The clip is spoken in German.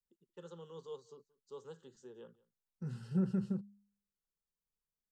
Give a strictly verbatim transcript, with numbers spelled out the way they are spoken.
Ich kenne das immer nur so, aus- so, so aus Netflix-Serien.